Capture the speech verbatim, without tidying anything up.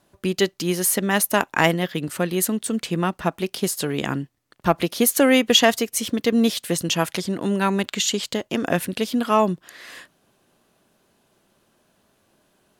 bietet dieses Semester eine Ringvorlesung zum Thema Public History an. Public History beschäftigt sich mit dem nichtwissenschaftlichen Umgang mit Geschichte im öffentlichen Raum.